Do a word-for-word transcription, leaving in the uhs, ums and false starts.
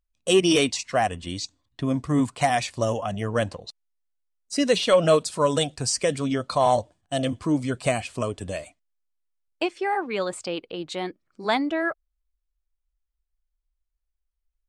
eighty-eight strategies to improve cash flow on your rentals. See the show notes for a link to schedule your call and improve your cash flow today. If you're a real estate agent, lender,